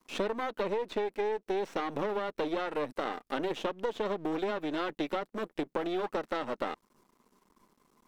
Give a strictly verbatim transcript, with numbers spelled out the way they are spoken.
શર્મા કહે છે કે તે સાંભળવા તૈયાર રહેતા અને શબ્દશઃ બોલ્યા વિના ટીકાત્મક ટિપ્પણીઓ કરતા હતા.